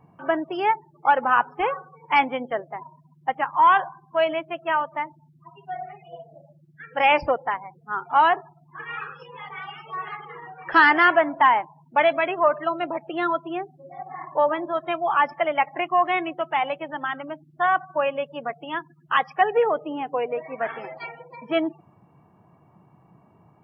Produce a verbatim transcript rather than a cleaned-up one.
बनती है और भाप से इंजन चलता है। अच्छा, और कोयले से क्या होता है? प्रेस होता है। हाँ, और खाना बनता है। बड़े बड़े होटलों में भट्टियां होती हैं, ओवन्स होते हैं, वो आजकल इलेक्ट्रिक हो गए, नहीं तो पहले के जमाने में सब कोयले की भट्टियां, आजकल भी होती हैं कोयले की भट्टियां, जिन